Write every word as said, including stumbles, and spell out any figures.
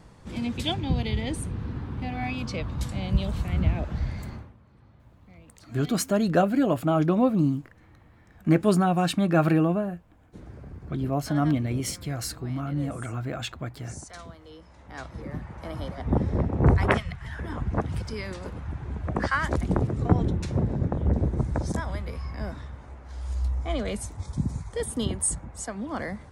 And if you don't know what it is, go to our YouTube and you'll find out. Byl to starý Gavrilov, náš domovník. Nepoznáváš mě, Gavrilové? Podíval se na mě nejistě a zkoumal mě od hlavy až k patě. Anyways, this needs some water.